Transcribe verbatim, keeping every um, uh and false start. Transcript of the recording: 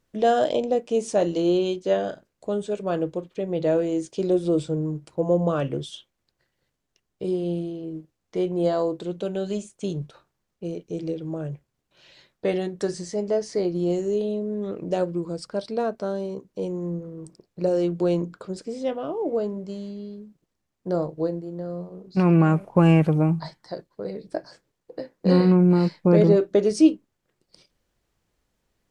La en la que sale ella con su hermano por primera vez, que los dos son como malos, eh, tenía otro tono distinto, eh, el hermano. Pero entonces en la serie de mm, La Bruja Escarlata, en, en la de Wendy, ¿cómo es que se llamaba? Wendy. No, Wendy no No se me llama. acuerdo. Ay, ¿te acuerdas? No, no me acuerdo. Pero, pero sí.